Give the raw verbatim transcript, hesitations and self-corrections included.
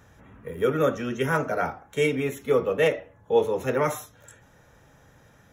夜のじゅうじはんから ケービーエス 京都で放送されます。